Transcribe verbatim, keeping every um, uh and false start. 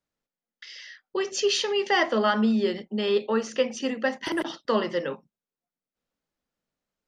Wyt ti isio mi feddwl am un neu oes gen ti rywbeth penodol iddyn nhw?